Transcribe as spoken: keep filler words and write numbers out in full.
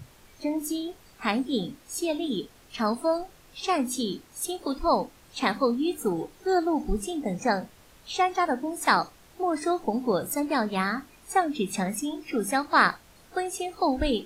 征激、寒饮、泄痢、潮风、疝气、心腹痛、产后瘀阻、恶露不尽等症。山楂的功效：没收红果酸掉牙，降脂强心，助消化，温馨厚味，